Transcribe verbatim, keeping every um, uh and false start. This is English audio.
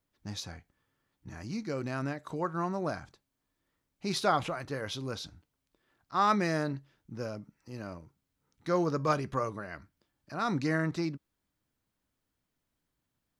They say, "Now you go down that corridor on the left." He stops right there and says, "Listen, I'm in the, you know, Go With a Buddy program, and I'm guaranteed